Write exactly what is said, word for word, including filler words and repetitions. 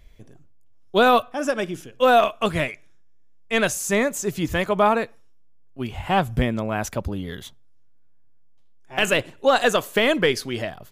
at them. Well, how does that make you feel? Well, okay. In a sense, if you think about it, we have been the last couple of years. Have as a well, as a fan base, we have.